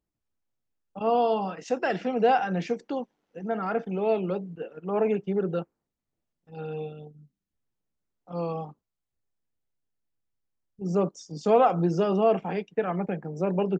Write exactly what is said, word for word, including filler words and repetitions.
اه صدق الفيلم ده انا شفته، لان انا عارف اللي هو الواد اللي هو الراجل الكبير ده. اه. اه بالظبط، بس هو لا، بيظهر ظهر في حاجات كتير عامة، كان ظهر برضو